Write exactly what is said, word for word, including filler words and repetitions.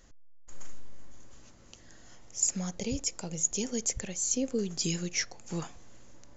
смотреть как сделать красивую девочку в